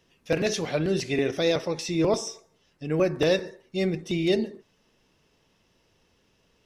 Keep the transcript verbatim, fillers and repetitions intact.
Fren-as uḥellel n uzegrir Firefox i iOS n waddad imettiyen